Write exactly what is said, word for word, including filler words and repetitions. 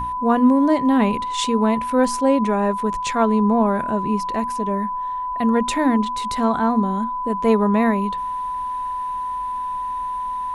One moonlit night, she went for a sleigh drive with Charlie Moore of East Exeter, and returned to tell Alma that they were married.